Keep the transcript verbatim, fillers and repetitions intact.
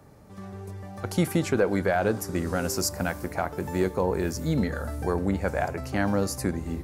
A key feature that we've added to the Renesas Connected Cockpit vehicle is eMirror, where we have added cameras to the